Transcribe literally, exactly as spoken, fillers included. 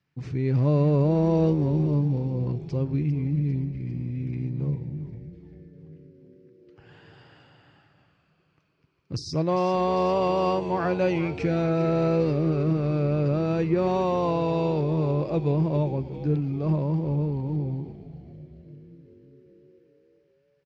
فيها طويل. السلام عليك يا أبا عبد الله